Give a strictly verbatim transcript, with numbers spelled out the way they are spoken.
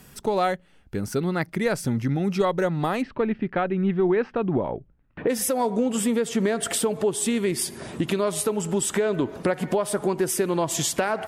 escolar, pensando na criação de mão de obra mais qualificada em nível estadual. Esses são alguns dos investimentos que são possíveis e que nós estamos buscando para que possa acontecer no nosso estado.